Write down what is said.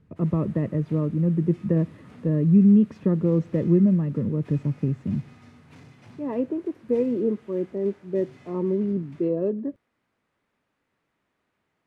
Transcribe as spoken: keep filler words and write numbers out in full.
about that as well, you know, the the the unique struggles that women migrant workers are facing. Yeah, I think it's very important that um, we build